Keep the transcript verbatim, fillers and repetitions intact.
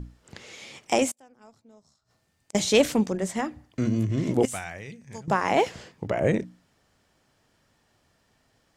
Er ist dann auch noch der Chef vom Bundesheer. Mhm, wobei, ist, wobei. Wobei.